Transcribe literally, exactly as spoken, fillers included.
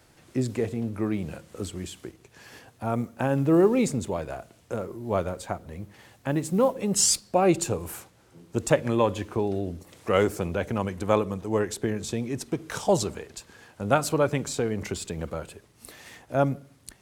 is getting greener as we speak. Um, and there are reasons why that uh, why that's happening. And it's not in spite of the technological growth and economic development that we're experiencing, it's because of it. And that's what I think is so interesting about it. Um,